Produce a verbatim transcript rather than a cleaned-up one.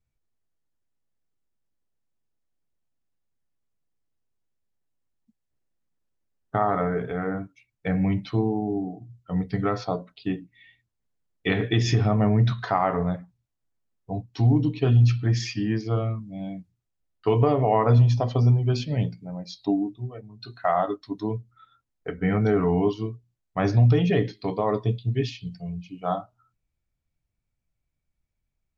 Cara, é, é muito, é muito engraçado, porque é- esse ramo é muito caro, né? Então, tudo que a gente precisa, né? Toda hora a gente está fazendo investimento, né? Mas tudo é muito caro, tudo é bem oneroso, mas não tem jeito, toda hora tem que investir. Então, a gente já